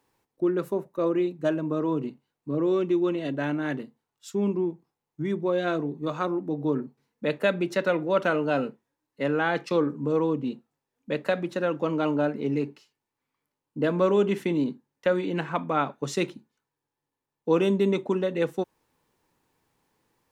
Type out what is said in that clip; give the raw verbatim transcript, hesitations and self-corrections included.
kulle fof kawri galle mbarodi. Mbarodi woni e danade. Sundu wi boyaru yo harlu ɓoggol. Ɓe kabbi catal gotal ngal e laacol mbarodi. Ɓe kabbi catal gongal ngal e lekki. Nde mbarodi fini tawi ina haɓɓa o seki. O rendini kulle ɗe fof.